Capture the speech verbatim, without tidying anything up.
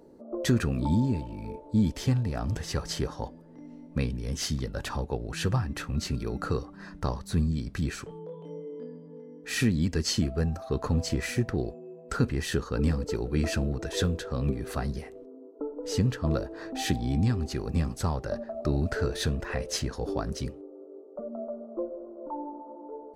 这种一夜雨一天凉的小气候，每年吸引了超过五十万重庆游客到遵义避暑。适宜的气温和空气湿度特别适合酿酒微生物的生成与繁衍，形成了适宜酿酒酿造的独特生态气候环境。